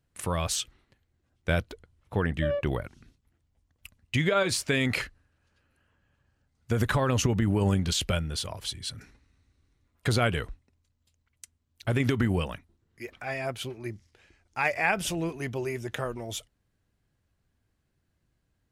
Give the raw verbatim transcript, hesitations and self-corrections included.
for us. That, according to DeWitt. Do you guys think that the Cardinals will be willing to spend this offseason? Because I do. I think they'll be willing. Yeah, I absolutely, I absolutely believe the Cardinals